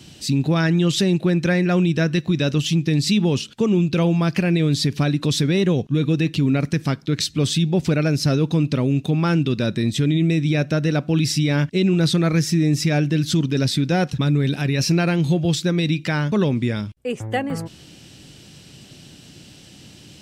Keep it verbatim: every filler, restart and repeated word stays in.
Cinco años se encuentra en la unidad de cuidados intensivos con un trauma craneoencefálico severo, luego de que un artefacto explosivo fuera lanzado contra un comando de atención inmediata de la policía en una zona residencial del sur de la ciudad. Manuel Arias Naranjo, Voz de América, Colombia. Están